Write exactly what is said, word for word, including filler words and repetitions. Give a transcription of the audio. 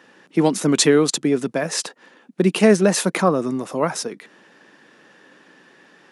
He wants the materials to be of the best, but he cares less for colour than the thoracic.